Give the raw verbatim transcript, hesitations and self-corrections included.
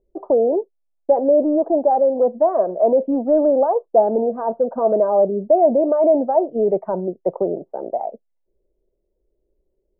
queen that maybe you can get in with them. And if you really like them and you have some commonalities there, they might invite you to come meet the queen someday.